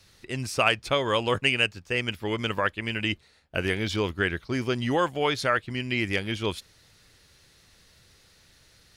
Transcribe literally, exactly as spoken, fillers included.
Inside Torah, learning and entertainment for women of our community at the Young Israel of Greater Cleveland. Your voice, our community at the Young Israel of